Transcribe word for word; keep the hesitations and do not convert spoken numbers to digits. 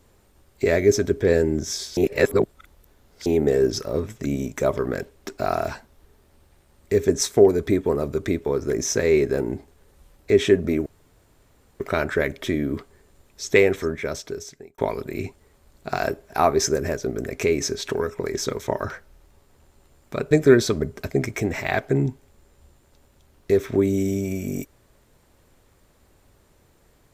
Yeah, I guess it depends if the scheme is of the government. Uh, if it's for the people and of the people, as they say, then it should be a contract to stand for justice and equality. Uh, obviously, that hasn't been the case historically so far. But I think there's some. I think it can happen if we